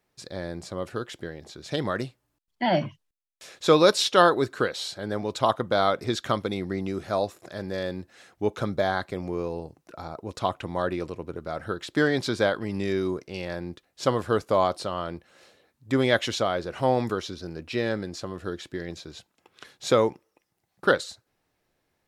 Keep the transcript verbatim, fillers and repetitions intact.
and some of her experiences. Hey, Marty. Hey. So let's start with Chris, and then we'll talk about his company, Renew Health, and then we'll come back and we'll uh, we'll talk to Marty a little bit about her experiences at Renew and some of her thoughts on doing exercise at home versus in the gym and some of her experiences. So, Chris,